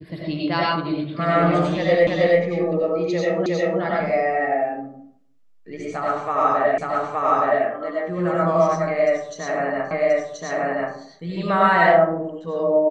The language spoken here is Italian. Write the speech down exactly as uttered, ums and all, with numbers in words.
fertilità, quindi tutti Ma non ce ne più, lo dice, dice una che li sta a fare, sta a fare, non è più una cosa che succede, che succede. Prima era molto